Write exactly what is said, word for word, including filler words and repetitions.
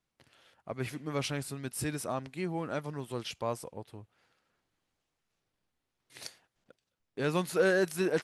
Aber ich würde mir wahrscheinlich so einen Mercedes A M G holen, einfach nur so als Spaßauto. Ja, sonst äh, erzähl,